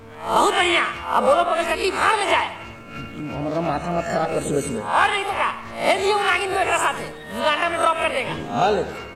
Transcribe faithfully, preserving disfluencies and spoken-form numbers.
बहुत बढ़िया, अब बोलो पकड़ के भाग में जाए। हमारा माथा मत खराब कर सुबह सुबह। और नहीं तो क्या? ये भी नागिन को एक साथ है, गांडा में ड्रॉप कर देगा।